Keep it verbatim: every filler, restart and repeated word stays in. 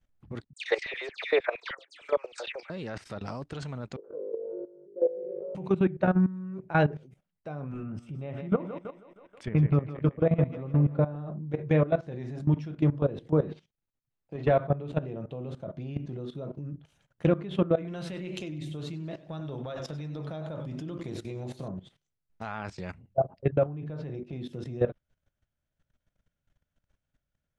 Porque y hasta la otra semana tampoco soy tan, tan cinéfilo. Sí, entonces sí. Yo, por ejemplo, nunca ve, veo las series, es mucho tiempo después. Entonces ya cuando salieron todos los capítulos, creo que solo hay una serie que he visto así cuando va saliendo cada capítulo, que es Game of Thrones. Ah, sí. Es la única serie que he visto así de